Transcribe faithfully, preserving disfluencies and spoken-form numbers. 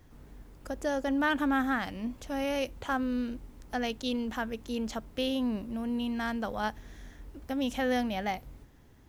ก็เจอกันบ้างทำอาหารช่วยทำอะไรกินพาไปกินช้อปปิ้งนู่นนี่นั่นแต่ว่าก็มีแค่เรื่องนี้แหละ